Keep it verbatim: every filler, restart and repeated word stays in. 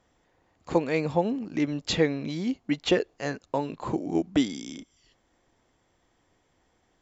Koh Eng Hoon Lim Cherng Yih Richard and Ong Koh Bee